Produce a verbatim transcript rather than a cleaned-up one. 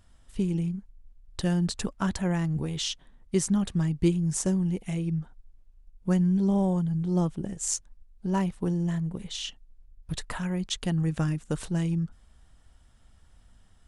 Feeling, turned to utter anguish, is not my being's only aim. When lorn and loveless, life will languish, but courage can revive the flame.